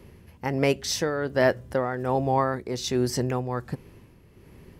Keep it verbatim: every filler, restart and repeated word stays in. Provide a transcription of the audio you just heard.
and make sure that there are no more issues and no more